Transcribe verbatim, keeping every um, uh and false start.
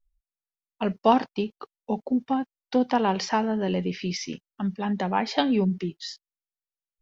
El pòrtic ocupa tota l'alçada de l'edifici, amb planta baixa i un pis.